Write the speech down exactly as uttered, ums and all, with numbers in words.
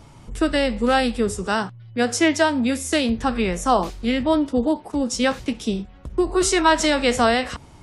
초대 무라이 교수가 며칠 전 뉴스 인터뷰에서 일본 도호쿠 지역 특히 후쿠시마 지역에서의